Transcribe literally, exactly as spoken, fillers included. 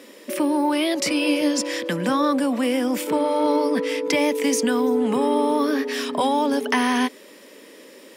For when tears no longer will fall, death is no more. All of our